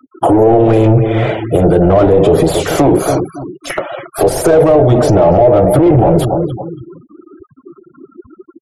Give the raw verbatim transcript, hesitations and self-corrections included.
growing in the knowledge of His truth. For several weeks now, more than three months,